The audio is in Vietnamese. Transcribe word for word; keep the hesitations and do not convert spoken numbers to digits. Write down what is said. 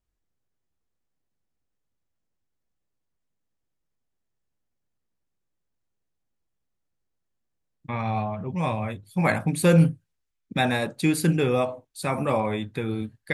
Ờ, đúng rồi, không phải là không xin mà là chưa xin được, xong rồi từ